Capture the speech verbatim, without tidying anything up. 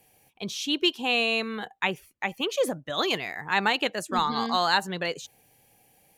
And she became, I th- I think she's a billionaire. I might get this wrong. Mm-hmm. I'll, I'll ask me, but I,